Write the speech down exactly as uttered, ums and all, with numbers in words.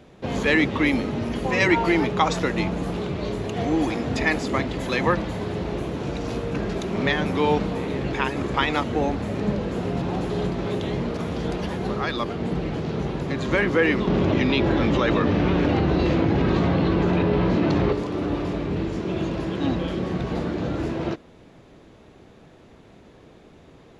Very creamy, very creamy, custardy. Ooh, intense funky flavor. Mango, pine, pineapple. I love it. It's very, very unique in flavor.